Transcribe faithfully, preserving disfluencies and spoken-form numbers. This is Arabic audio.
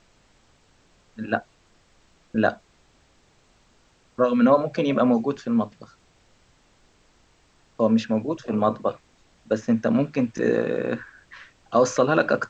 لا. لا، رغم ان هو ممكن يبقى موجود في المطبخ. هو مش موجود في المطبخ، بس انت ممكن ت... اوصلها لك اكتر.